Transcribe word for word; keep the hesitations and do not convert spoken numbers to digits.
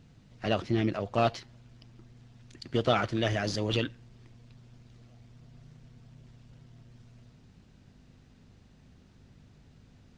على اغتنام الأوقات بطاعة الله عز وجل.